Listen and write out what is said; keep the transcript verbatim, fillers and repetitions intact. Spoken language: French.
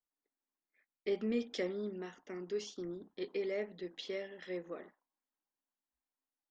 Edmé Camille Martin Daucigny est élève de Pierre Révoil.